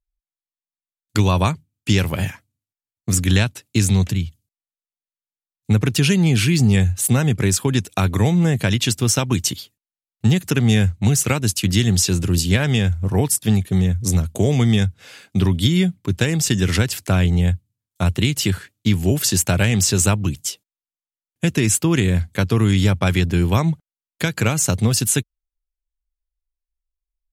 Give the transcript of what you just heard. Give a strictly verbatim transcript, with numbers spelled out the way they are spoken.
Глава первая. Взгляд изнутри. На протяжении жизни с нами происходит огромное количество событий. Некоторыми мы с радостью делимся с друзьями, родственниками, знакомыми, другие пытаемся держать в тайне, а третьих и вовсе стараемся забыть. Эта история, которую я поведаю вам, как раз относится к